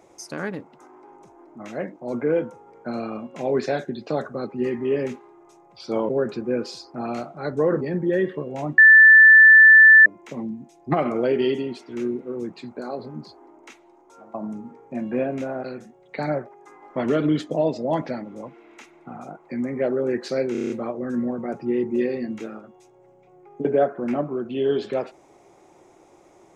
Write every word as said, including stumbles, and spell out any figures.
Started. All right, all good. Uh, always happy to talk about the A B A. So forward to this. Uh, I wrote the N B A for a long time, from the late eighties through early two thousands. Um, and then uh, kind of, I read Loose Balls a long time ago, uh, and then got really excited about learning more about the A B A, and uh, did that for a number of years. Got